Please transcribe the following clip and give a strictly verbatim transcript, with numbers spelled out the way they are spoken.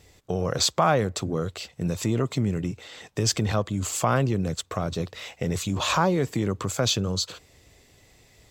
or aspire to work in the theater community, this can help you find your next project. And if you hire theater professionals,